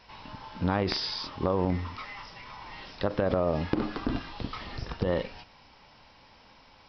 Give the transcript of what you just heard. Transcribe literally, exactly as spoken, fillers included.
Nice, low. Got that uh, that